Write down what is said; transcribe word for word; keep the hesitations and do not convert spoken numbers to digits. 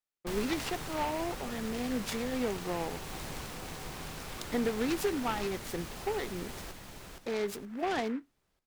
a leadership role or a managerial role. And the reason why it's important is, one,